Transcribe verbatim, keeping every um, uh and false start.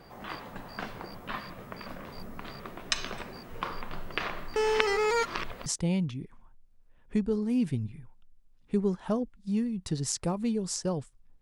Understand you, who believe in you, who will help you to discover yourself